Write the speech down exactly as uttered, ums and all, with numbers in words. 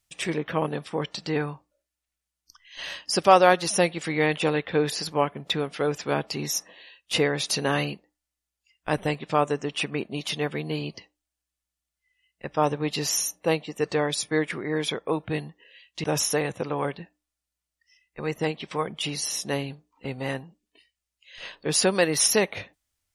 truly calling him forth to do. So Father, I just thank you for your angelic host is walking to and fro throughout these chairs tonight. I thank you, Father, that you're meeting each and every need. And Father, we just thank you that our spiritual ears are open to thus saith the Lord. And we thank you for it in Jesus' name. Amen. There's so many sick